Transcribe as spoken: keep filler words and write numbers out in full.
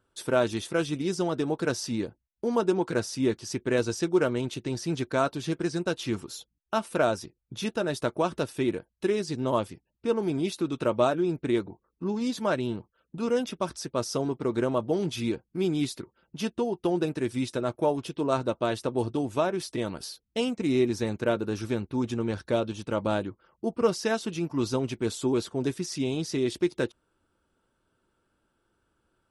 Os frágeis fragilizam a democracia. Uma democracia que se preza seguramente tem sindicatos representativos. A frase, dita nesta quarta-feira, treze de nove, pelo ministro do Trabalho e Emprego, Luiz Marinho, durante participação no programa Bom Dia, Ministro, ditou o tom da entrevista na qual o titular da pasta abordou vários temas, entre eles a entrada da juventude no mercado de trabalho, o processo de inclusão de pessoas com deficiência e a expectativa